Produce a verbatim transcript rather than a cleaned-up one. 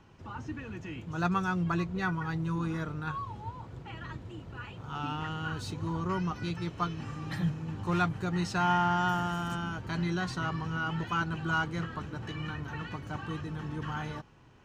Malamang ang balik niya mga New Year na. Uh, siguro makikipag collab kami sa kanila sa mga Bukana vlogger pagdating ng ano pagka pwede ng Yumahe.